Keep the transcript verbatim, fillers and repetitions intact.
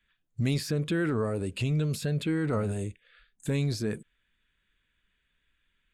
me-centered, or are they kingdom-centered? Are they things that